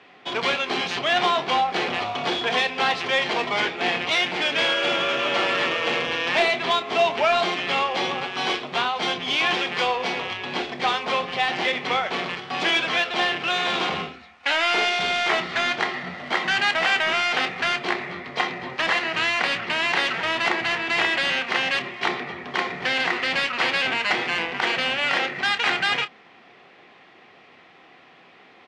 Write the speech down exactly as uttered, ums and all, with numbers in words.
They're willing to swim or walk. They're heading right straight for Birdland in canoe. Hey, they want the world to know. A thousand years ago, the Congo cats gave birth to the rhythm and blues.